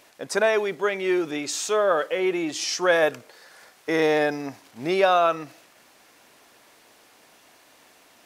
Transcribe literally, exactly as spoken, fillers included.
And today we bring you the Suhr eighties Shred in neon